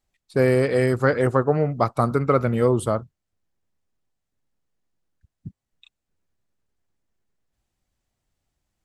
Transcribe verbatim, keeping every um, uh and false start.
Se, eh, fue, eh, fue como bastante entretenido de usar.